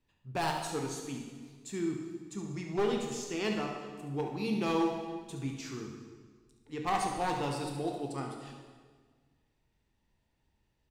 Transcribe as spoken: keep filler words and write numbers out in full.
back, so to speak, to, to be willing to stand up for what we know to be true. The Apostle Paul does this multiple times.